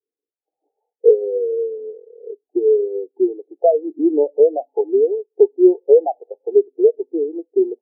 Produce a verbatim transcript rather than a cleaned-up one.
Ε, και κυριολεκτικά είναι ένα σχολείο, το οποίο, ένα από τα σχολεία του Πειραιά, το οποίο είναι κυριολεκτικά